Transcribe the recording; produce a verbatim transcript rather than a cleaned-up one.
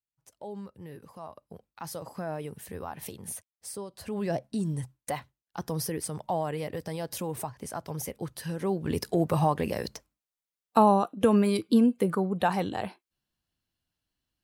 om nu sjö, alltså sjöjungfruar finns, så tror jag inte att de ser ut som Ariel, utan jag tror faktiskt att de ser otroligt obehagliga ut. Ja, de är ju inte goda heller.